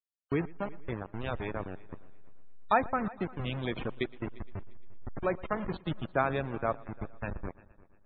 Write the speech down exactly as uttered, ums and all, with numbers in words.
Wisdom è la mia vera meta. I find speaking English a bit difficult. It's like trying to speak Italian without understanding.